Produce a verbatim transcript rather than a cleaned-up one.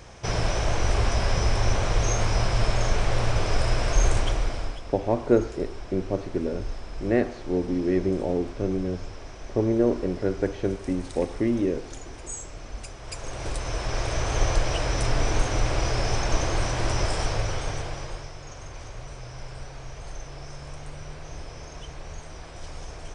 For hawkers in particular, Nets will be waiving all terminus, terminal and transaction fees for three years.